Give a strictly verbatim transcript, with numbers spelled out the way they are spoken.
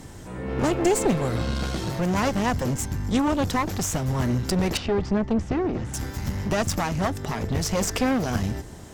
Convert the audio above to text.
Like Disney World. When life happens, you want to talk to someone to make sure it's nothing serious. That's why Health Partners has Careline.